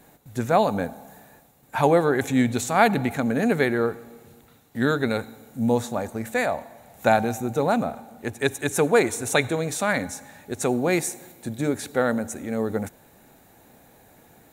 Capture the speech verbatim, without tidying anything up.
development. However, if you decide to become an innovator, you're going to most likely fail. That is the dilemma. It, it's, it's a waste. It's like doing science. It's a waste to do experiments that you know are going to